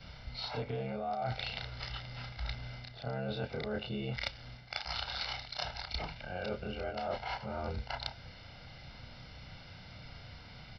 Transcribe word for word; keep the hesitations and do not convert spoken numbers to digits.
Stick it in your lock. Turn as if it were a key. And it opens right up. Um,